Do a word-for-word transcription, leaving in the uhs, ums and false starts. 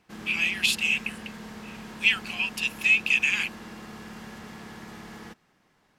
higher standard. We are called to think and act